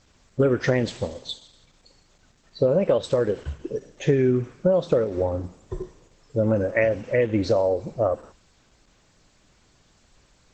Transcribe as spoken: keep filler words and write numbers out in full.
liver transplants. So I think I'll start at two, then I'll start at one. I'm going to add, add these all up.